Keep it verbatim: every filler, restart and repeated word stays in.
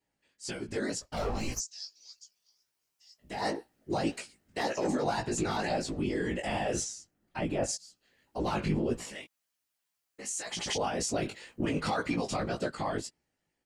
So there is always that, like, that overlap is not as weird as, I guess, a lot of people would think. It's sexualized. Like, when car people talk about their cars,